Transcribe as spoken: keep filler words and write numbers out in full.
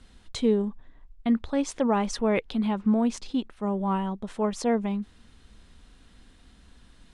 two. And place the rice where it can have moist heat for a while before serving.